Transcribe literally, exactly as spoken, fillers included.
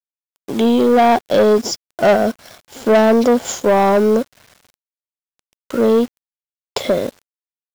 Lila is a friend from Britain.